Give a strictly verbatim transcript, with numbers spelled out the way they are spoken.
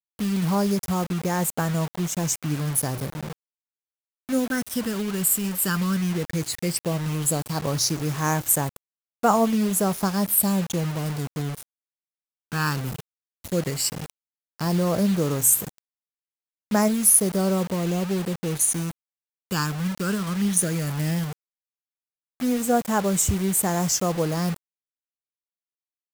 بیل‌های تابیده از بناگوشش بیرون زده بود. نوبت که به او رسید زمانی به پچ پچ با میرزا طباشیری حرف زد و آمیرزا فقط سر جنباند و گفت بله خودشه. علائم درسته. مریض صدا را بالا برد و پرسید درمون داره آمیرزا یا نه؟ میرزا طباشیری سرش را بلند